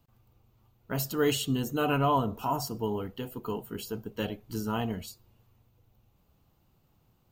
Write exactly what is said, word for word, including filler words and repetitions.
Restoration is not at all impossible or difficult for sympathetic designers.